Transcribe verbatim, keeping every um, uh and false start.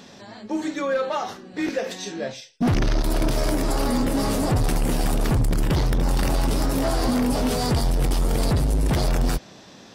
Bu videoya bax, bir də fikirləş.